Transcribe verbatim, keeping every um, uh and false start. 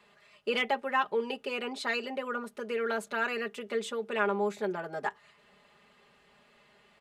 ഇരട്ടപ്പുഴ ഉണ്ണിക്കേരൻ ശൈലന്റെ ഉടമസ്ഥതയിലുള്ള star electrical ഷോപ്പിലാണ് മോഷണം നടന്നത്.